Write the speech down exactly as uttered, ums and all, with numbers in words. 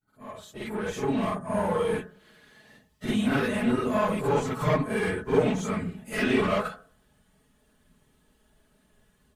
og spekulationer og øh, det ene og det andet. Og i går så kom øh, bogen, som alle jo nok